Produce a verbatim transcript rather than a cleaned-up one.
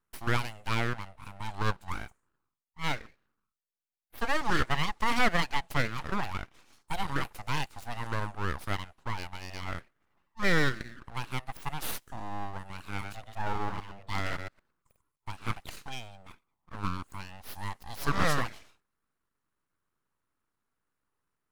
floating down and, and we lived with. Hey, so they live in it, they have like that pay anyway. I don't look to that because when I learned where if I didn't play me, you know, hey, I had to finish school and I had to go and uh, I had to clean everything, so it's just like,